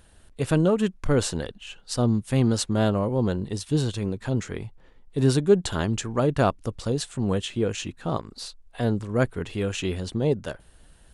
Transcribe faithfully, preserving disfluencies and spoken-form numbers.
If a noted personage, some famous man or woman, is visiting the country, it is a good time to write up the place from which he or she comes, and the record he or she has made there.